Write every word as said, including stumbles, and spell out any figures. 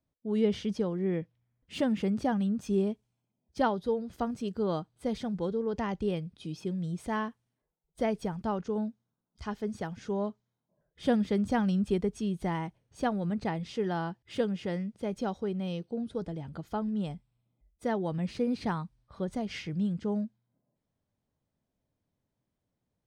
五月十九日，圣神降临节，教宗方济各在圣伯多禄大殿举行弥撒。在讲道中，他分享说，圣神降临节的记载向我们展示了圣神在教会内工作的两个方面，在我们身上和在使命中。